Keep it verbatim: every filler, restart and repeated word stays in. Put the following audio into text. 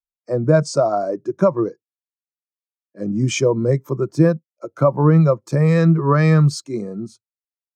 and that side to cover it. And you shall make for the tent a covering of tanned ram skins,